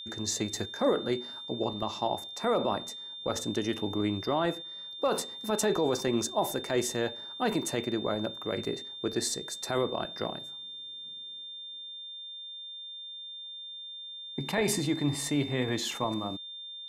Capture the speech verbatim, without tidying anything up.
you can see to currently a one and a half terabyte Western Digital Green drive. But if I take all the things off the case here, I can take it away and upgrade it with the six terabyte drive. The case, as you can see here, is from um,